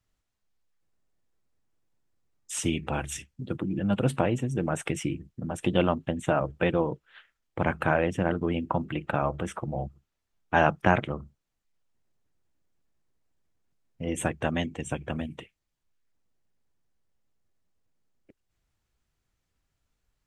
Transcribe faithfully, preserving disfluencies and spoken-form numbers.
Sí, parce. Yo, pues, en otros países, de más que sí, de más que ya lo han pensado, pero por acá debe ser algo bien complicado, pues como adaptarlo. Exactamente, exactamente.